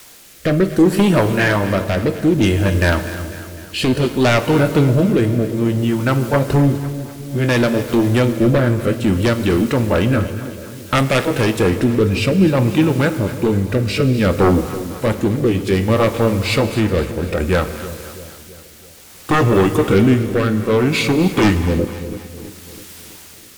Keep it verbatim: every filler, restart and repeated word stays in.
trong bất cứ khí hậu nào và tại bất cứ địa hình nào. Sự thật là tôi đã từng huấn luyện một người nhiều năm qua thư. Người này là một tù nhân của bang phải chịu giam giữ trong bảy năm. Anh ta có thể chạy trung bình sáu mươi lăm ki lô mét một tuần trong sân nhà tù và chuẩn bị chạy marathon sau khi rời khỏi trại giam. Cơ hội có thể liên quan tới số tiền mà một